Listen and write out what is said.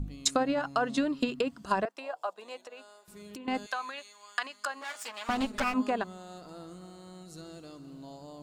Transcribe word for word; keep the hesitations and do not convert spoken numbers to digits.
ऐश्वर्या अर्जुन ही एक भारतीय अभिनेत्री. तिने तमिळ आणि कन्नड सिनेमांनी काम केलं.